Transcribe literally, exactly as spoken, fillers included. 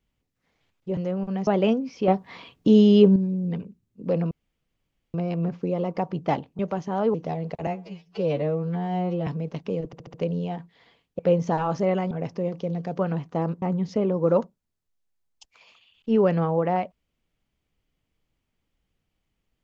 Yo ando en una Valencia y mm, bueno, me, me fui a la capital. El año pasado iba a visitar en Caracas, que era una de las metas que yo te- tenía pensado hacer el año. Ahora estoy aquí en la capital. Bueno, este año se logró y bueno, ahora